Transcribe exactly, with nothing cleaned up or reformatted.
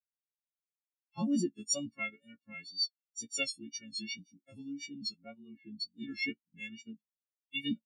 How is it that some private enterprises successfully transition through evolutions and revolutions in leadership, management, even